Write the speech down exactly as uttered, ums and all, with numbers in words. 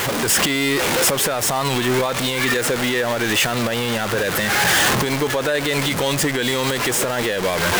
इसकी सबसे आसान वजूहत ये है कि जैसे अभी ये हमारे रिशान भाई हैं यहाँ पे रहते हैं, तो इनको पता है कि इनकी कौन सी गलियों में किस तरह के अहबाब हैं।